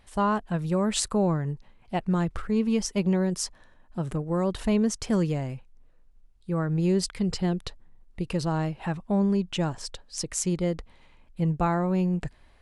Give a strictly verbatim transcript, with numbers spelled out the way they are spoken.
thought of your scorn at my previous ignorance of the world-famous Tillier, your amused contempt because I have only just succeeded in borrowing the